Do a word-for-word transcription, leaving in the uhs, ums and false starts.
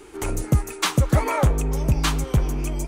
So come on.